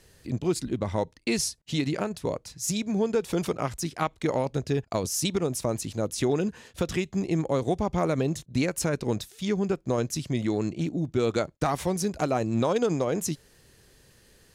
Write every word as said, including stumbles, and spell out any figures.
in Brüssel überhaupt ist? Hier die Antwort. siebenhundertfünfundachtzig Abgeordnete aus siebenundzwanzig Nationen vertreten im Europaparlament derzeit rund vierhundertneunzig Millionen E U-Bürger. Davon sind allein neunundneunzig